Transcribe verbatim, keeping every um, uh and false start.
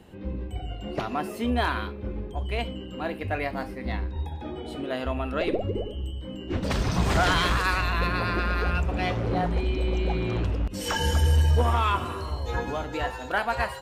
sama singa. Oke, mari kita lihat hasilnya. Bismillahirrahmanirrahim. Ah, apa yang terjadi? Wah, luar biasa. Berapa, Kas?